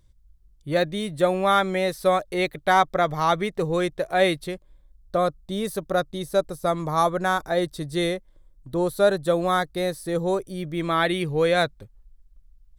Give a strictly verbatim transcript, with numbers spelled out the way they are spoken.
यदि जौआँ मे सँ एकटा प्रभावित होइत अछि, तँ तीस प्रतिशत सम्भावना अछि जे दोसर जौआँकेँ सेहो ई बीमारी होयत।